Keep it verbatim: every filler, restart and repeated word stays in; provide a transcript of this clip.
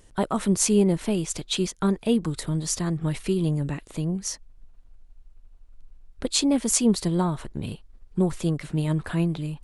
I often see in her face that she's unable to understand my feeling about things. But she never seems to laugh at me, nor think of me unkindly.